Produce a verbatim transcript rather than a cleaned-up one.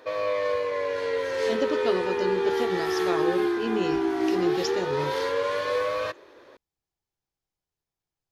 Mae'n debygol o fod yn berthynas fawr i ni cyn mynd i'r Steddfod.